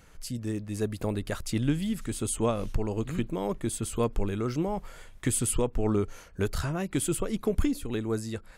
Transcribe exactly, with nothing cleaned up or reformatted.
Des, des habitants des quartiers le vivent, que ce soit pour le recrutement, que ce soit pour les logements, que ce soit pour le, le travail, que ce soit y compris sur les loisirs.